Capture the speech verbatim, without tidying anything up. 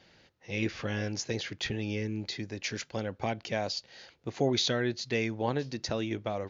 Hey friends, thanks for tuning in to the Church Planter Podcast. Before we started today, wanted to tell you about a